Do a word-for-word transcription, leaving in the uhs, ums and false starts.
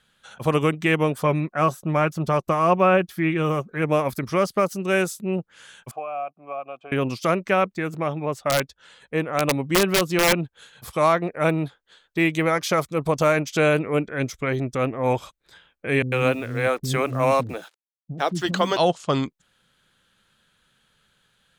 Von der Kundgebung vom ersten Mai zum Tag der Arbeit, wie immer auf dem Schlossplatz in Dresden. Vorher hatten wir natürlich unseren Stand gehabt, jetzt machen wir es halt in einer mobilen Version. Fragen an die Gewerkschaften und Parteien stellen und entsprechend dann auch ihre Reaktion erwarten. Herzlich willkommen auch von